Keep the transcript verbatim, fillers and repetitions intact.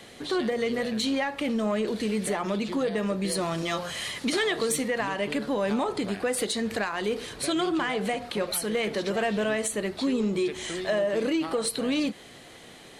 dell'energia che noi utilizziamo, di cui abbiamo bisogno. Bisogna considerare che poi molte di queste centrali sono ormai vecchie, obsolete, dovrebbero essere quindi eh, ricostruite.